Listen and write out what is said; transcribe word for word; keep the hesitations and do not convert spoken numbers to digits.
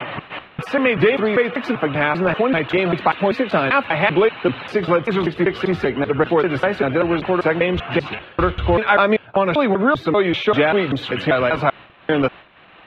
Semi Dave Faith Fixon has in that one night game weeks by point six nine. After I had Blake the six led six sixty-six sixty-six. Now the break for the decisive. Now the was quarter second games. Quarter quarter. I mean, honestly, we're real. So you show Jack Wheaton. It's highlights in the